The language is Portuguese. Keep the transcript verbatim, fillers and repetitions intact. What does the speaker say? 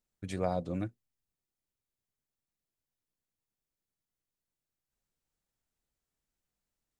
de lado, né?